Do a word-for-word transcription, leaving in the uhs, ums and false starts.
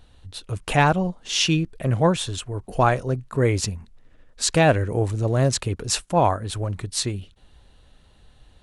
of cattle, sheep, and horses were quietly grazing, scattered over the landscape as far as one could see.